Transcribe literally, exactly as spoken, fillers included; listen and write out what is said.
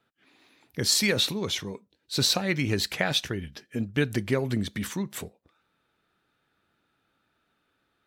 As C S Lewis wrote, society has castrated and bid the geldings be fruitful.